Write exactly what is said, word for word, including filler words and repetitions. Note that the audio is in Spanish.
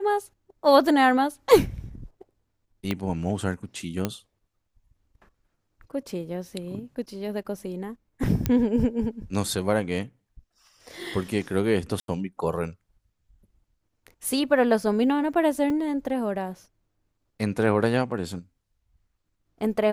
armas? ¿O vos tenés armas? Y podemos usar cuchillos. Cuchillos, sí. Cuchillos de cocina. No sé para qué. Porque creo que estos zombies corren. Sí, pero los zombies no van a aparecer en, en tres horas. En tres horas ya aparecen. En tres